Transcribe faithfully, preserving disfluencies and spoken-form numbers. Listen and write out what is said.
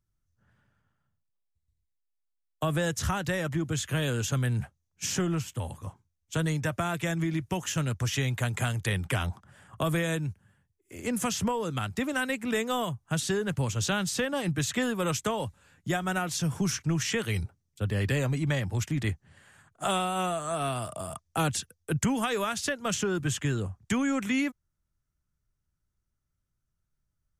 Og været træt af at blive beskrevet som en sølvstalker. Sådan en, der bare gerne ville i bukserne på Shane Cancang dengang. Og være en, en forsmået mand. Det vil han ikke længere have siddende på sig. Så han sender en besked, hvor der står, jamen altså, husk nu Sherin. Så det er i dag om imam, husk lige det. Uh, at du har jo også sendt mig søde beskeder. Du er jo et lige...